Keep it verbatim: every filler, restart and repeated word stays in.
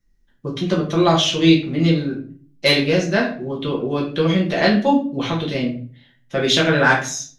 كنت انت بتطلع الشريط من ال- الجهاز ده وت- وتروح انت قلبه وحطه تاني، فبيشغل العكس.